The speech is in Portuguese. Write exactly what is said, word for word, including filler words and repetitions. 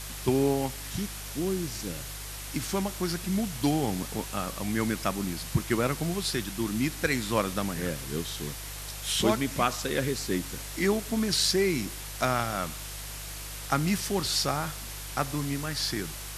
Tô. Que coisa! E foi uma coisa que mudou o, a, o meu metabolismo, porque eu era como você, de dormir três horas da manhã. É, eu sou. Só pois me passa aí a receita. Eu comecei a, a me forçar a dormir mais cedo.